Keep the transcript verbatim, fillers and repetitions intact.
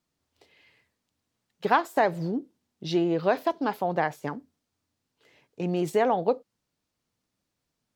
Grâce à vous, j'ai refait ma fondation et mes ailes ont repris